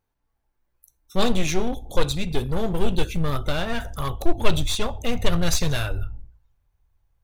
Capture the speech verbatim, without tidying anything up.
Point du Jour produit de nombreux documentaires en coproduction internationale.